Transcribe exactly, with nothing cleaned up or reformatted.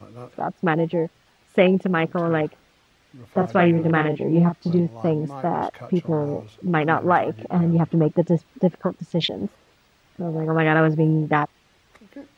like the ops manager, saying to Michael, like, that's why you're the manager. You have to do things that people might not like, and you have to make the dis difficult decisions. So I was like, oh my god, I was being that